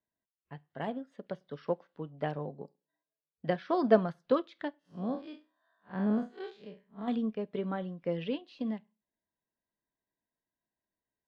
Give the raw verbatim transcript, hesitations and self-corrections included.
Отправился пастушок в путь-дорогу. Дошел до мосточка, смотрит, а на мосточке маленькая-прималенькая женщина